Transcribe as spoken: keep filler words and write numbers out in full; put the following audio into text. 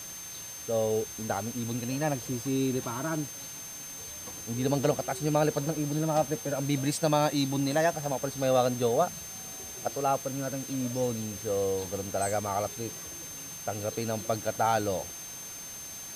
So, yung daming ibon kanina, nagsisiliparan. Hindi naman galong kataas yung mga lipad ng ibon nila mga kapre, pero ang bibilis na mga ibon nila yan, kasama pa rin si Mayawakan Jowa. At wala pa rin natin ibon. So, ganoon talaga mga kalapit. Tanggapin ang pagkatalo.